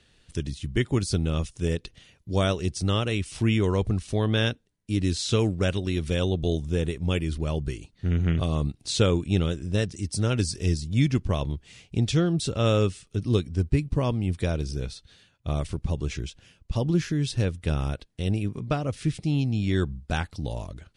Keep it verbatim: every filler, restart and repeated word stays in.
that is ubiquitous enough that while it's not a free or open format, it is so readily available that it might as well be. Mm-hmm. Um, so, you know, that it's not as, as huge a problem. In terms of, look, the big problem you've got is this uh, for publishers. Publishers have got any about a fifteen-year backlog